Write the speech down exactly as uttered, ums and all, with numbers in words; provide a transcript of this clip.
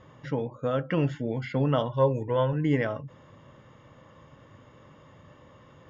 手和政府首脑和武装力量